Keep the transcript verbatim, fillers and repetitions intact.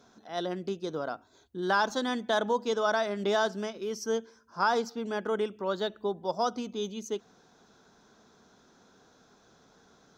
L and T के द्वारा, Larsen and turbo के द्वारा इंडियाज़ में इस high speed metro rail project को बहुत ही तेज़ी से